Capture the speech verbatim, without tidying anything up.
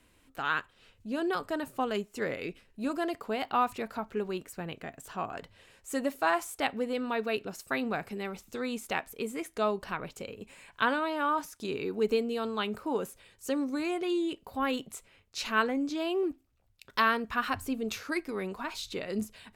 that, you're not going to follow through. You're going to quit after a couple of weeks when it gets hard. So the first step within my weight loss framework, and there are three steps, is this goal clarity. And I ask you within the online course some really quite challenging and perhaps even triggering questions